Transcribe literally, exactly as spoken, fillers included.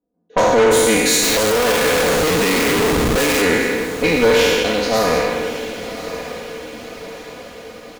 Author speaks Malayalam, Hindi, Bengali, English, and Italian.